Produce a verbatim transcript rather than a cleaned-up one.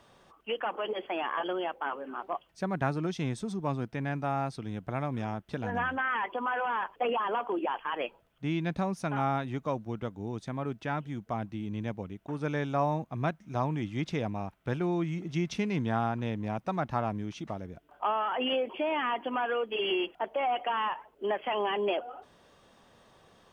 ရွေးကောက်ပွဲနဲ့ဆိုင်ရာအားလုံးရပါဝင်မှာပေါ့ဆရာမဒါဆိုလို့ရှိရင်စုစုပေါင်းဆိုတင်နန်းသားဆိုလို့ရင်ဘယ်လောက်များဖြစ်လာလဲတင်နန်းသားကျမတို့ကတရာလောက်ကိုရထားတယ်ဒီ၂၀၁၅ရွေးကောက်ပွဲအတွက်ကိုဆရာမတို့ကြားပြူပါတီအနေနဲ့ပေါ့လေကိုယ်စားလှယ်လောင်းအမတ်လောင်းတွေရွေးချယ်ရမှာဘယ်လိုအရေးချင်းတွေများနဲ့များသတ်မှတ်ထားတာမျိုးရှိပါလဲဗျအော်အရေးချင်းကကျမတို့ဒီအသက်အက၂၅နှစ်